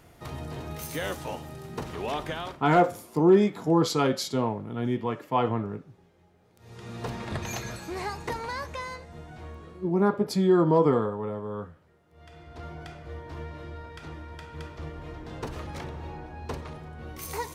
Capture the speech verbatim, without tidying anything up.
Careful. You walk out. I have three Corsite stone, and I need like five hundred. Welcome, welcome. What happened to your mother or whatever?